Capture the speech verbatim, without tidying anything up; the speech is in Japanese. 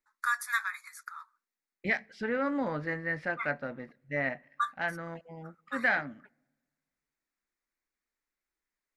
ッカーつながりですか？いや、それはもう全然サッカーとは別で、あの、普段、